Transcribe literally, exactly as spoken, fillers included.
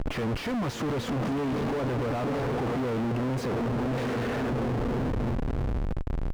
ce măsură sunt ei cu adevărat copii ai lui Dumnezeu.